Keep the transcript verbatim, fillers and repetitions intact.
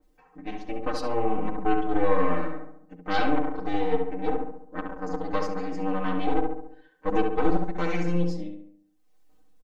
porque a gente tem que passar uma cobertura de primer para poder, primeiro, fazer a aplicação da resina na madeira, para depois aplicar a resina em si.